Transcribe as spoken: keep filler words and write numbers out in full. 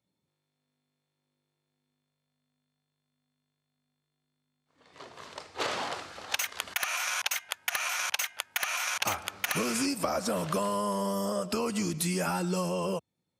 Mo sì fàṣàn gan tójú tí a lọ.